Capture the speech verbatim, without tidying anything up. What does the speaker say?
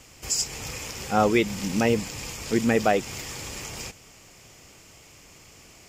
uh, with my with my bike.